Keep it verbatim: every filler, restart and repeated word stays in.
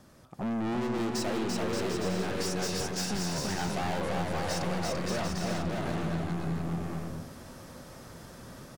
I'm really excited for the next, next half hour of my stuff.